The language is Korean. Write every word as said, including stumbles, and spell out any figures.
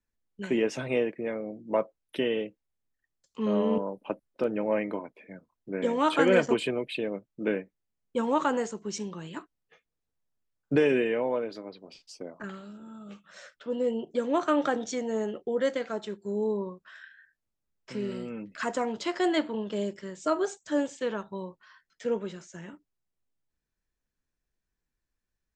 그 네. 예상에 그냥 맞게 음. 어 봤던 영화인 것 같아요. 네. 최근에 영화관에서 보신 혹시 영화 네. 영화관에서 보신 거예요? 네네. 영화관에서 가서 봤었어요. 아. 저는 영화관 간 지는 오래돼 가지고 그 음. 가장 최근에 본 게 그 서브스탄스라고 들어보셨어요?